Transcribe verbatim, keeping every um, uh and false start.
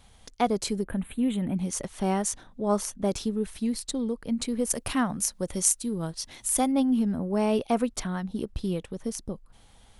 Added to the confusion in his affairs was that he refused to look into his accounts with his steward, sending him away every time he appeared with his book.